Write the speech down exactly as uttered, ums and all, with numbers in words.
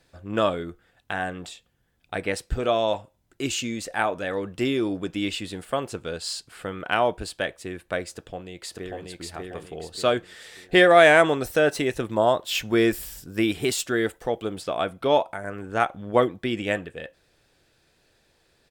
know and I guess put our issues out there or deal with the issues in front of us from our perspective based upon the experience we have before. So here I am on the thirtieth of March with the history of problems that I've got, and that won't be the end of it.